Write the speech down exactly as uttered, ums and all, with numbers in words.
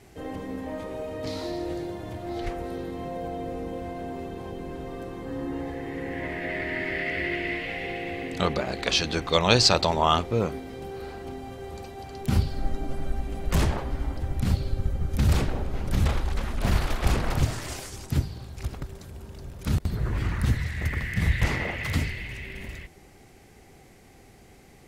Oh bah la cachette de conneries, ça attendra un peu.